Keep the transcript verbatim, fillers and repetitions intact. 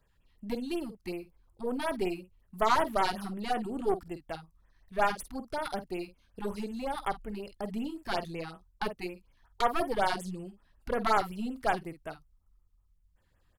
ਦਿੱਲੀ ਉੱਤੇ ਉਨ੍ਹਾਂ ਦੇ ਵਾਰ-ਵਾਰ ਹਮਲਿਆਂ ਨੂੰ ਰੋਕ ਦਿੱਤਾ, ਰਾਜਪੂਤਾਂ ਅਤੇ ਰੋਹਿਲਿਆਂ ਆਪਣੇ ਅਧੀਨ ਕਰ ਲਿਆ ਅਤੇ ਅਵਧ ਰਾਜ ਨੂੰ ਪ੍ਰਭਾਵਹੀਣ ਕਰ ਦਿੱਤਾ।